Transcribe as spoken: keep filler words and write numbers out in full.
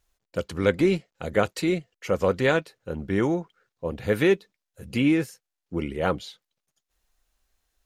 datblygu ag ati, traddodiad yn byw, ond hefyd y dydd Williams.